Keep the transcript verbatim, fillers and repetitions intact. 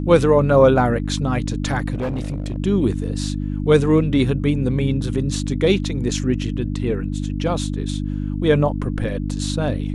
Whether or no Alaric's night attack had anything to do with this, whether Undy had been the means of instigating this rigid adherence to justice, we are not prepared to say.